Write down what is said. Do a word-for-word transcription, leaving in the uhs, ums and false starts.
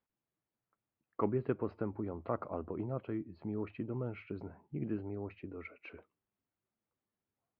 Kobiety postępują tak albo inaczej z miłości do mężczyzn, nigdy z miłości do rzeczy